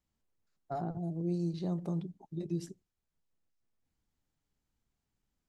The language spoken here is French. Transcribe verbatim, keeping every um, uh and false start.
Ah oui, j'ai entendu parler de ça.